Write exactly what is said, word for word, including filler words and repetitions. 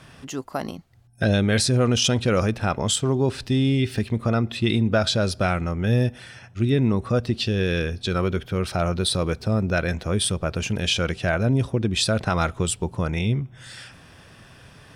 جو کنین. مرسی هرانوشان که راههای تماس رو گفتی. فکر میکنم توی این بخش از برنامه روی نکاتی که جناب دکتر فرهاد ثابتان در انتهای صحبتاشون اشاره کردن یه خورده بیشتر تمرکز بکنیم.